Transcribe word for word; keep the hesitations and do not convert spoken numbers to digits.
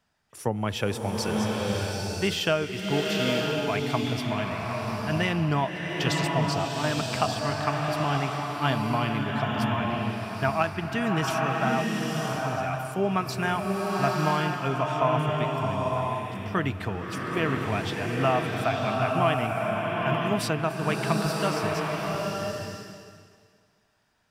from my show sponsors. This show is brought to you by Compass Mining, and they are not just a sponsor. I am a customer of Compass Mining. I am mining with Compass Mining. Now, I've been doing this for about what is it, like four months now, and I've mined over half a Bitcoin. It's pretty cool. It's very cool, actually. I love the fact that I'm back mining, and I also love the way Compass does this.